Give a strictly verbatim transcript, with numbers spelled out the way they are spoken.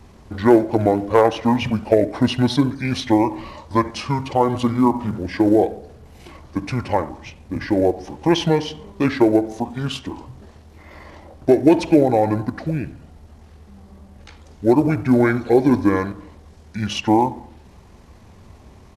joke among pastors we call Christmas and Easter the two times a year people show up. The two-timers. They show up for Christmas, they show up for Easter. But what's going on in between? What are we doing other than Easter